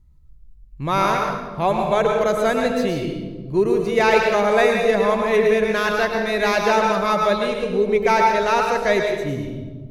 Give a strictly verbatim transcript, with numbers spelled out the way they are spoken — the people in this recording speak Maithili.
माँ, हम बड़ प्रसन्न छी। गुरुजी आइ कहलनि जे हम एहि बेर नाटकमे राजा महाबलीक भूमिका खेला सकैत छी।